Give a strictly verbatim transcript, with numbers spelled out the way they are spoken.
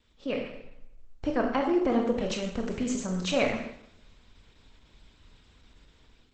Here, pick up every bit of the picture and put the pieces on the chair.